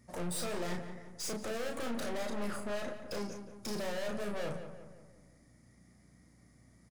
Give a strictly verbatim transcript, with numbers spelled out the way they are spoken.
consola se puede controlar mejor el tirador de Bohr.